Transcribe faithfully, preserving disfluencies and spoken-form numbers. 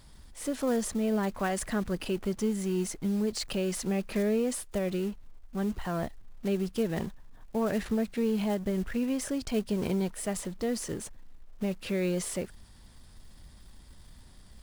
Syphilis may likewise complicate the disease, in which case mercurius thirty, one pellet, may be given, or if mercury had been previously taken in excessive doses, mercurius six.